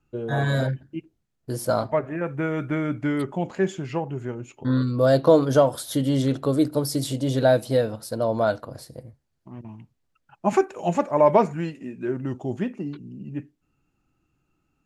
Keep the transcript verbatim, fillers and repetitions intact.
euh, Euh, c'est on ça. va dire, de, de, de contrer ce genre de virus, quoi. Hmm, ouais, comme, genre, si tu dis j'ai le Covid, comme si tu dis j'ai la fièvre, c'est normal, quoi. C'est... Voilà. En fait, en fait, à la base, lui, le, le Covid, il, il est